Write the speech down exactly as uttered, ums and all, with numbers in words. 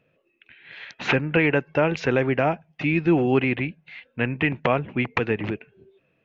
சென்ற இடத்தால் செலவிடா தீது ஓரிரி நன்றின்பால் உய்ப்ப தறிவு.